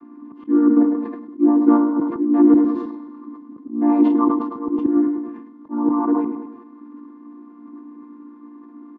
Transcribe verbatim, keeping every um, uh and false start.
National